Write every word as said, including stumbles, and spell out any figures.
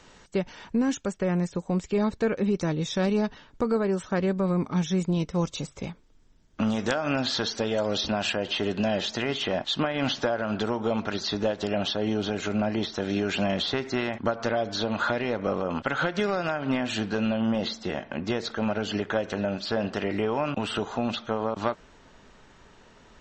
Наш постоянный сухумский автор Виталий Шария поговорил с Харебовым о жизни и творчестве. Недавно состоялась наша очередная встреча с моим старым другом, председателем Союза журналистов Южной Осетии Батрадзом Харебовым. Проходила она в неожиданном месте, в детском развлекательном центре «Леон» у Сухумского вокзала.